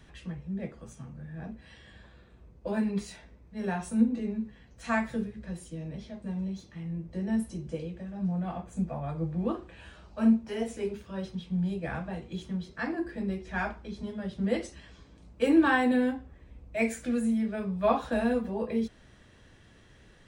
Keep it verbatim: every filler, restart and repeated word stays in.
schon mal Himbeercroissant gehört. Und wir lassen den Tag Revue passieren. Ich habe nämlich einen Dynasty Day bei Ramona Ochsenbauer gebucht. Und deswegen freue ich mich mega, weil ich nämlich angekündigt habe, ich nehme euch mit in meine exklusive Woche, wo ich